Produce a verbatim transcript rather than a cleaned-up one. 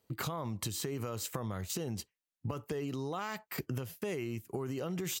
come to save us from our sins, but they lack the faith or the understanding